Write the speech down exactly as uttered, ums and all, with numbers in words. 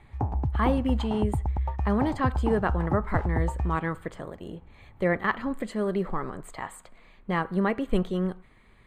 Hi A B Gs! I want to talk to you about one of our partners, Modern Fertility. They're an at-home fertility hormones test. Now, you might be thinking,